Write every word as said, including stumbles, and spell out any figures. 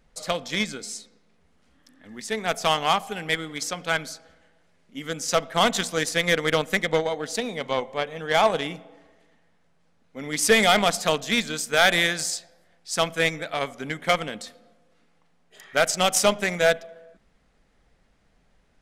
Tell Jesus. And we sing that song often, and maybe we sometimes even subconsciously sing it and we don't think about what we're singing about. But in reality, when we sing, I must tell Jesus, that is something of the new covenant. That's not something that